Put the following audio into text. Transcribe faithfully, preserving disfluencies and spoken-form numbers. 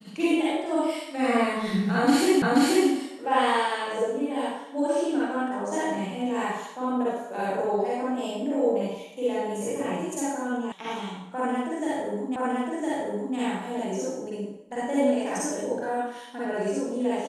Kiên nhẫn thôi. Và, ờ, ờ, và, giống như là, mỗi khi mà con cáu giận này, hay là con đập, ờ, đồ hay con ném đồ này, thì là mình sẽ giải thích cho con là "À, con đang tức giận, đúng không nào? Con đang tức giận, đúng không nào?" Hay là ví dụ mình đặt tên vào cái cảm xúc đấy của con, hoặc là ví dụ như là